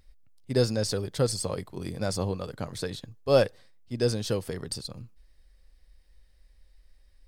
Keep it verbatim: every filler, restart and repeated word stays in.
he doesn't necessarily trust us all equally, and that's a whole nother conversation. But he doesn't show favoritism.